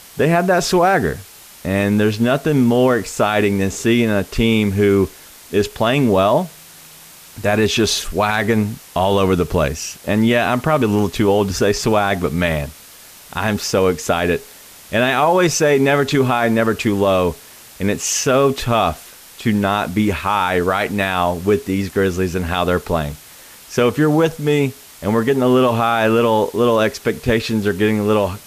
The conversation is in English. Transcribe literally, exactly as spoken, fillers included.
they have that swagger. And there's nothing more exciting than seeing a team who is playing well that is just swagging all over the place. And yeah, I'm probably a little too old to say swag, but man, I'm so excited. And I always say never too high, never too low. And it's so tough to not be high right now with these Grizzlies and how they're playing. So if you're with me and we're getting a little high, little little expectations are getting a little